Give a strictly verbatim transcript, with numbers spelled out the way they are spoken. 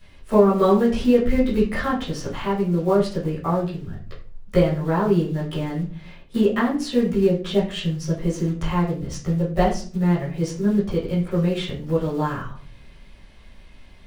For a moment he appeared to be conscious of having the worst of the argument. Then, rallying again, he answered the objections of his antagonist in the best manner his limited information would allow.